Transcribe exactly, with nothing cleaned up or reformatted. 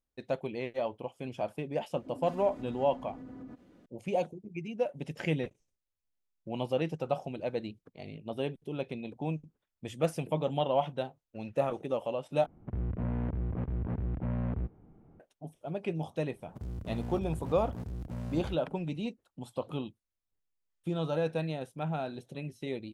تاكل ايه او تروح فين مش عارف ايه، بيحصل تفرع للواقع، وفي اكوان جديده بتتخلق. ونظريه التضخم الابدي، يعني نظريه بتقول لك ان الكون مش بس انفجر مره واحده وانتهى وكده وخلاص، لا، وفي اماكن مختلفه، يعني كل انفجار بيخلق كون جديد مستقل. في نظريه تانية اسمها السترينج ثيوري،